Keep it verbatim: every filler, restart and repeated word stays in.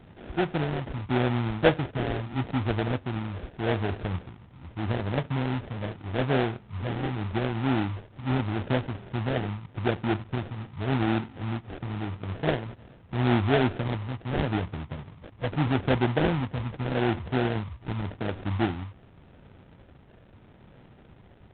Different to begin reconciling issues of inequity for every country. If we have enough money so that whatever young or girl needs, we have the resources for them to get the education they need and meet the standards themselves, then we really solve the equality of them. That's easier said than done because it's not always clear what we're supposed to do.